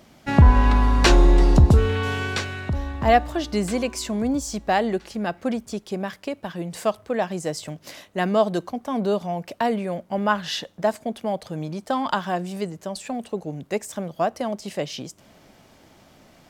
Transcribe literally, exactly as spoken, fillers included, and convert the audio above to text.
À l'approche des élections municipales, le climat politique est marqué par une forte polarisation. La mort de Quentin Derenque à Lyon, en marge d'affrontements entre militants, a ravivé des tensions entre groupes d'extrême droite et antifascistes.